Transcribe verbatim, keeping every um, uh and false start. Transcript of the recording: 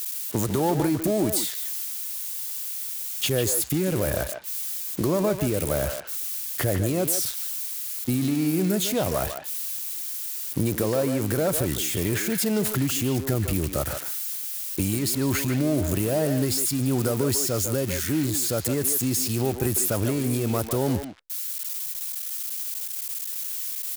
В добрый путь. Часть первая. Глава первая. Конец или начало? Николай Евграфович решительно включил компьютер. Если уж ему в реальности не удалось создать жизнь в соответствии с его представлением о том,